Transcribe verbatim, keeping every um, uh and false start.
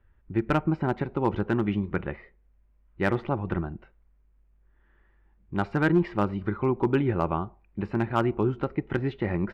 Vypravme se na Čertovo břeteno v Jižních Brdech. Jaroslav Hodrment. Na severních svazích vrcholu Kobylí hlava, kde se nachází pozůstatky tvrziště Hengst,